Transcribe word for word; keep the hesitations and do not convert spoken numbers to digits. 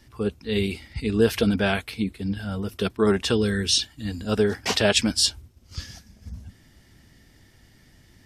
put a, a lift on the back. You can uh, lift up rototillers and other attachments.